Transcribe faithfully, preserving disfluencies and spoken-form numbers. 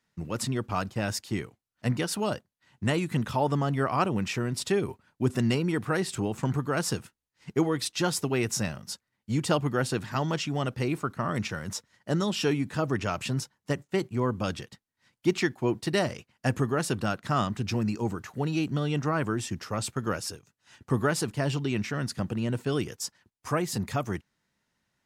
what's in your podcast queue. And guess what? Now you can call them on your auto insurance too with the Name Your Price tool from Progressive. It works just the way it sounds. You tell Progressive how much you want to pay for car insurance, and they'll show you coverage options that fit your budget. Get your quote today at Progressive dot com to join the over twenty-eight million drivers who trust Progressive. Progressive Casualty Insurance Company and Affiliates. Price and coverage.